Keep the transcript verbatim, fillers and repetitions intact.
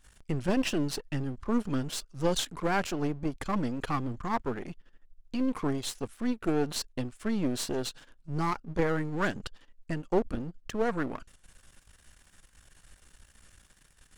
Inventions and improvements, thus gradually becoming common property, increase the free goods and free uses not bearing rent and open to everyone.